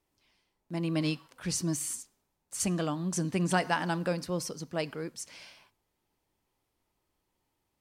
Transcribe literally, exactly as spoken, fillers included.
many, many Christmas sing-alongs and things like that, and I'm going to all sorts of play groups.